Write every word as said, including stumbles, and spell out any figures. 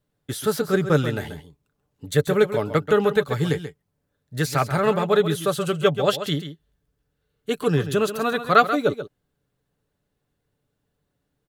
ବିଶ୍ୱାସ କରିପାରିଲି ନାହିଁ, ଯେତେବେଳେ କଣ୍ଡକ୍ଟର ମୋତେ କହିଲେ ଯେ ସାଧାରଣ ଭାବରେ ବିଶ୍ୱାସଯୋଗ୍ୟ ବସ୍‌ଟି ଏକ ନିର୍ଜନ ସ୍ଥାନରେ ଖରାପ ହୋଇଗଲା।